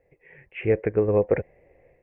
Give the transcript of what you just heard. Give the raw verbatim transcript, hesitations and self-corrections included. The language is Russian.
Чья-то голова